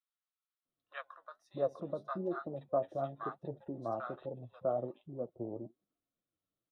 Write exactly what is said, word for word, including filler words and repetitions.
Le acrobazie sono state anche prefilmate per mostrare gli attori.